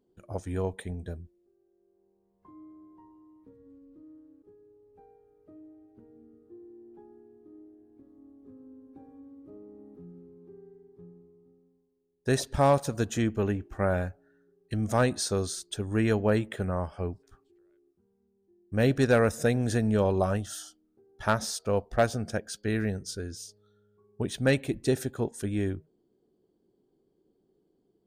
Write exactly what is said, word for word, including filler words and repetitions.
of your kingdom. This part of the Jubilee prayer invites us to reawaken our hope. Maybe there are things in your life, past or present experiences, which make it difficult for you.